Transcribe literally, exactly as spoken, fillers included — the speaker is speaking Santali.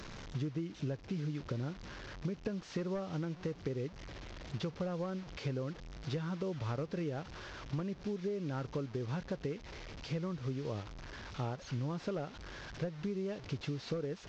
जुदी लक्ति हुयुक कना मिट्टंग सेरवा अनंगते पेरेज जोपड़ावान खेलोंड जहां दो भारत रेया मणिपुर रे नारकोल व्यवहार कते खेलोंड हुयुआ और नोआ सला रग्बी रेया किछु सोरेस